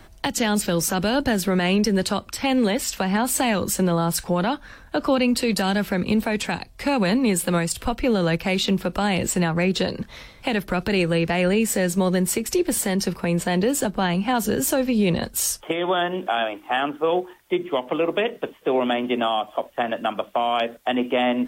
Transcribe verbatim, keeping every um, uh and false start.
A Townsville suburb has remained in the top ten list for house sales in the last quarter. According to data from InfoTrack, Kerwin is the most popular location for buyers in our region. Head of Property Lee Bailey says more than sixty percent of Queenslanders are buying houses over units. Kerwin uh, in Townsville did drop a little bit, but still remained in our top ten at number five. And again,